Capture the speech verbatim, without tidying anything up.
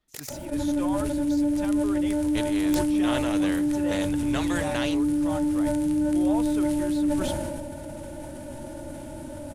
To see the stars of September and April. It is none other than number nine. Who also hears some perspective.